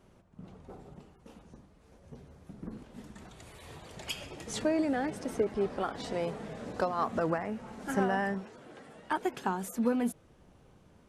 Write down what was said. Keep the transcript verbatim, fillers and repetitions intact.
It's really nice to see people actually go out their way to uh-huh. learn. At the class, women's